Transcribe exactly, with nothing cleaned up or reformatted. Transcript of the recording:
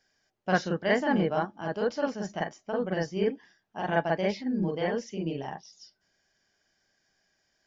Per sorpresa meva, a tots els estats del Brasil es repeteixen models similars.